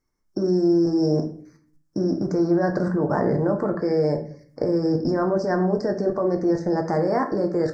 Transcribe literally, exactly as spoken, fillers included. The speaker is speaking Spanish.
y, y- y te lleve a otros lugares, ¿no? Porque eh, llevamos ya mucho tiempo metidos en la tarea y hay que